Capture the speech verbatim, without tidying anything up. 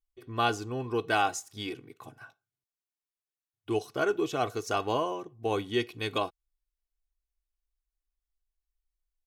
مظنون رو دستگیر میکنن. دختر دوچرخه سوار با یک نگاه